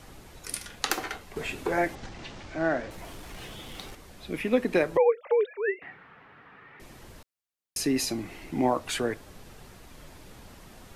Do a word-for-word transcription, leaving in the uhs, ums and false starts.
Push it back. All right. So if you look at that, see some marks right